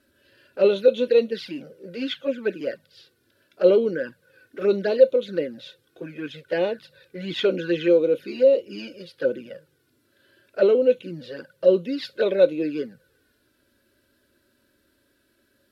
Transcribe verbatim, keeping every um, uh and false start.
A les dotze trenta-cinc, discos variats. A la una, rondalla pels nens, curiositats, lliçons de geografia i història. A la una quinze, el disc del radioient.